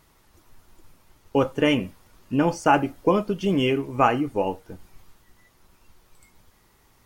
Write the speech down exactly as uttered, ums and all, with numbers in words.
O trem não sabe quanto dinheiro vai e volta.